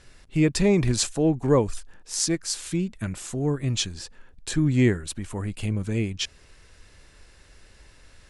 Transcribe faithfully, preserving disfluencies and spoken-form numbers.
He attained his full growth, six feet and four inches, two years before he came of age.